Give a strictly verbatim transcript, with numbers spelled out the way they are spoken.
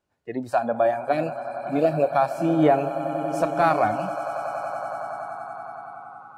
Jadi bisa Anda bayangkan, inilah lokasi yang sekarang